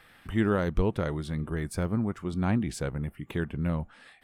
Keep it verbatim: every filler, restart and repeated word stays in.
computer I built, I was in grade seven, which was ninety-seven, if you cared to know.